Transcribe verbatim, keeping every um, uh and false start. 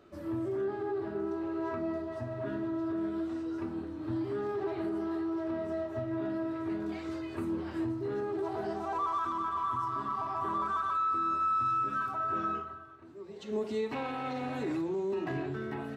Que vai o mundo